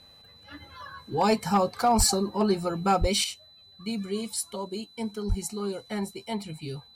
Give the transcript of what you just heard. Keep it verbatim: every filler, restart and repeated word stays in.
White House counsel Oliver Babish debriefs Toby until his lawyer ends the interview.